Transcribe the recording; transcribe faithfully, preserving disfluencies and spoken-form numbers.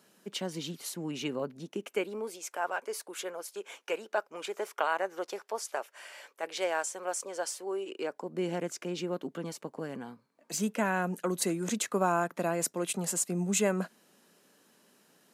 čas žít svůj život, díky kterému získáváte zkušenosti, který pak můžete vkládat do těch postav. Takže já jsem vlastně za svůj jakoby herecký život úplně spokojená. Říká Lucie Juřičková, která je společně se svým mužem